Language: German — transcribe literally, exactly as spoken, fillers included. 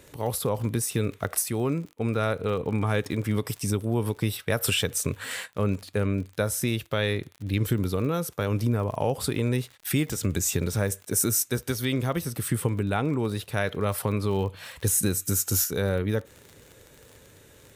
brauchst du auch ein bisschen Aktion, um da, äh, um halt irgendwie wirklich diese Ruhe wirklich wertzuschätzen. Und ähm, das sehe ich bei dem Film besonders, bei Undine aber auch so ähnlich, fehlt es ein bisschen. Das heißt, es ist, das, deswegen habe ich das Gefühl von Belanglosigkeit oder von so, das, das, das, das, äh, wie gesagt,